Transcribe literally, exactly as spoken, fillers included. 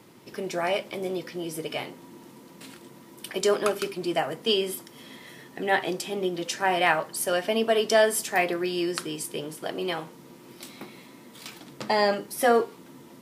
You can dry it and then you can use it again. I don't know if you can do that with these. I'm not intending to try it out. So if anybody does try to reuse these things, let me know. Um, so